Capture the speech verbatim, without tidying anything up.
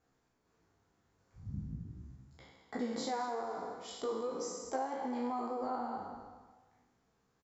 Кричала, чтобы встать не могла.